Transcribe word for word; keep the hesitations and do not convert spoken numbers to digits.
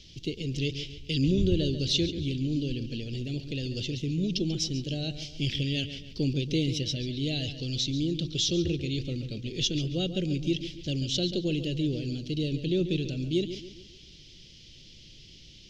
¿viste? Entre el mundo de la educación y el mundo del empleo. Necesitamos que la educación esté mucho más centrada en generar competencias, habilidades, conocimientos que son requeridos para el mercado de empleo. Eso nos va a permitir dar un salto cualitativo en materia de empleo, pero también